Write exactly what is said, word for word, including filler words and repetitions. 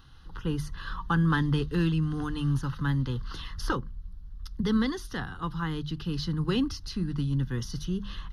place on Monday, early mornings of Monday. So, the Minister of Higher Education went to the university